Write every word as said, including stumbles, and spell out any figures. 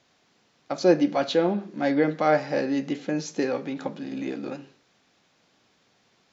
After her departure my grandpa had a different state of being completely alone